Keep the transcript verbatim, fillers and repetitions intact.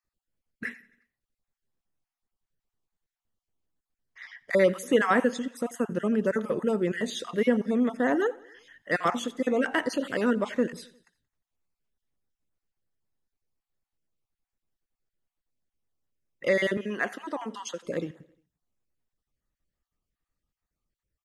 آه، بصي لو عايزة تشوفي مسلسل درامي درجة أولى وبيناقش قضية مهمة فعلا، آه، معرفش شفتيها ولا لأ، اشرح أيها البحر الأسود. آه، من ألفين وتمنتاشر تقريبا.